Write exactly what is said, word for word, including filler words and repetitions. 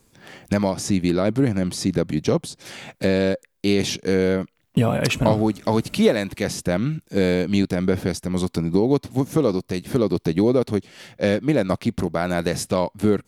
Nem a cé vé Library, hanem cé dupla vé Jobs. És ja, ahogy, ahogy kijelentkeztem, miután befejeztem az ottani dolgot, föladott egy, föladott egy oldalt, hogy mi lenne, ha kipróbálnád ezt a work